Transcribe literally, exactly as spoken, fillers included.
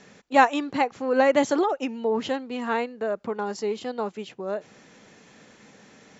Yeah, impactful. Like there's a lot of emotion behind the pronunciation of each word.